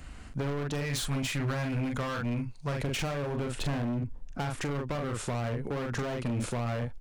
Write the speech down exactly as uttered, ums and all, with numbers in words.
There were days when she ran in the garden, like a child of ten, after a butterfly or a dragonfly.